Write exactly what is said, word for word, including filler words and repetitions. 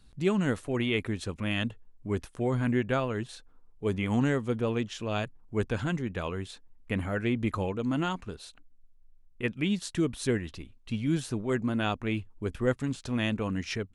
The owner of forty acres of land worth four hundred dollars or the owner of a village lot worth one hundred dollars can hardly be called a monopolist. It leads to absurdity to use the word monopoly with reference to land ownership